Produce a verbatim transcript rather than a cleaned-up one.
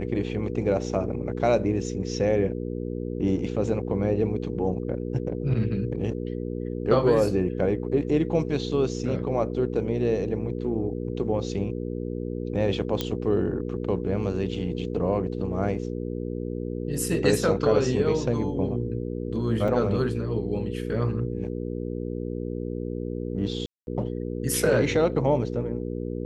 Aquele filme muito engraçado, mano. A cara dele, assim, séria e, e fazendo comédia é muito bom, cara. Uhum. Eu Talvez... gosto dele, cara. Ele, ele como pessoa, assim, é. como ator também, ele é, ele é muito, muito bom, assim. Né? Já passou por, por problemas aí de, de droga e tudo mais. Esse, esse um ator cara, assim, aí é o do, dos Vingadores, né? O Homem de Ferro, né? É. Isso. Isso é. E Sherlock Holmes também, né?